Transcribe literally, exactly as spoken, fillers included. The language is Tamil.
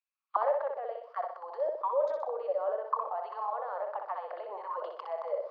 அறக்கட்டளை தற்போது மூன்று கோடி டாலருக்கும் அதிகமான அறக்கட்டளைகளை நிர்வகிக்கிறது.